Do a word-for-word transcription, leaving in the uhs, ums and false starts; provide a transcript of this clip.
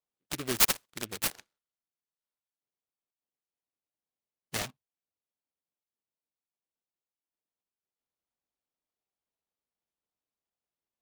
Wie du willst, wie du willst. Ja.